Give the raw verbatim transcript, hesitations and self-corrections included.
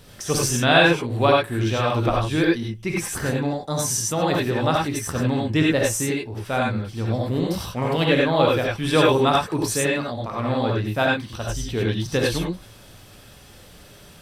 Sur ces images, on voit que Gérard Depardieu est extrêmement insistant et fait des remarques extrêmement déplacées aux femmes qu'il rencontre. On l'entend également euh, faire plusieurs remarques obscènes en parlant euh, des femmes qui pratiquent euh, l'équitation.